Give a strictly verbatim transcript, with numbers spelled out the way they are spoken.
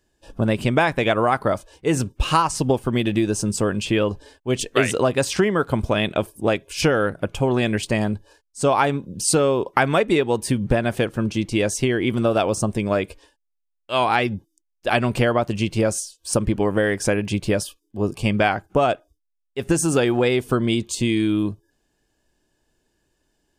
When they came back, they got a Rockruff. It is possible for me to do this in Sword and Shield, which right. is like a streamer complaint of like, sure, I totally understand. So I'm so I might be able to benefit from G T S here, even though that was something like, oh, I I don't care about the G T S. Some people were very excited G T S was, came back. But if this is a way for me to